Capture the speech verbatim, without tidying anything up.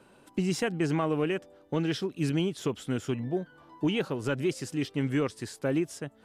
В пятьдесят без малого лет он решил изменить собственную судьбу, уехал за двести с лишним верст из столицы,